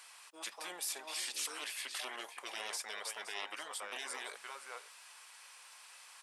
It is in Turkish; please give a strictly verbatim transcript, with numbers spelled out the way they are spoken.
Ciddi misin? Hiçbir fikrim yok bu düğmesinin yemesine değebiliyor musun? Biraz ya...